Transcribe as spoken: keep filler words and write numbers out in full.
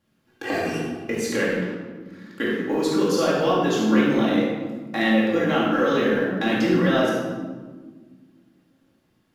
It's great. Great. What was cool, so I bought this ring light and I put it on earlier and I didn't realize